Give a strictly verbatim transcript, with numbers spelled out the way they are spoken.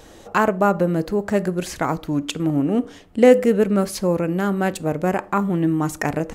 አርባ በመቶ ከግብር ስርዓቱ ውጭ መሆኑ ለግብር መፍሰውርና ማጭበርበር አሁንም ማስቀረት